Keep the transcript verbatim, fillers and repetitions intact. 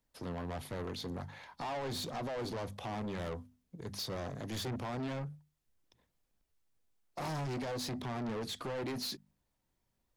One of my favorites. And I always, I've always loved Ponyo. It's. Uh, have you seen Ponyo? Oh, you got to see Ponyo. It's great. It's